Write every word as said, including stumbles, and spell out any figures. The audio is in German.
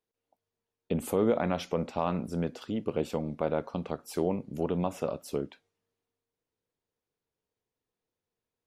Infolge einer spontanen Symmetriebrechung bei der Kontraktion wurde Masse erzeugt.